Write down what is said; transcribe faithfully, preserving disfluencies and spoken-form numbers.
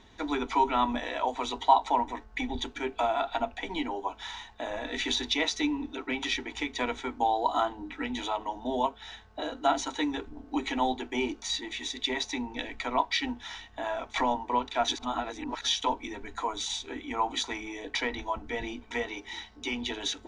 Simply, the programme uh, offers a platform for people to put uh, an opinion over. Uh, if you're suggesting that Rangers should be kicked out of football and Rangers are no more, uh, that's a thing that we can all debate. If you're suggesting uh, corruption uh, from broadcasters, that doesn't stop you there, because uh, you're obviously uh, treading on very, very dangerous